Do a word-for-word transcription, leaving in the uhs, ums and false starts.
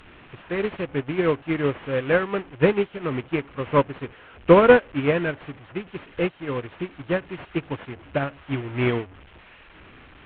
Υστέρησε επειδή ο κύριος Λέρμαν δεν είχε νομική εκπροσώπηση. Τώρα η έναρξη της δίκης έχει οριστεί για τις είκοσι επτά Ιουνίου.